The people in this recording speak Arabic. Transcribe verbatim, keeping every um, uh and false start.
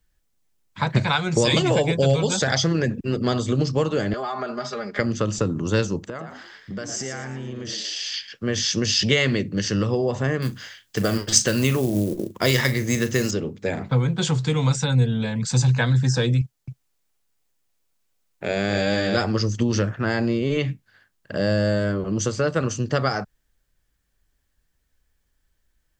حتى كان عامل والله صعيدي، هو فاكر انت هو الدور بص، ده؟ عشان ما ن- ما نظلموش برضو، يعني هو عمل مثلا كام مسلسل لزاز وبتاع، بس يعني مش مش مش جامد، مش اللي هو فاهم تبقى مستني له اي حاجه جديده تنزل وبتاع. طب انت شفت له مثلا المسلسل اللي كان عامل فيه صعيدي؟ آه لا ما شفتوش، احنا يعني ايه، آه المسلسلات انا مش متابع